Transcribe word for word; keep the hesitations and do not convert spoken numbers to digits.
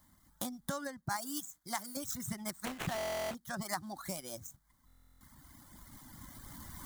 en todo el país las leyes en defensa de los derechos de las mujeres.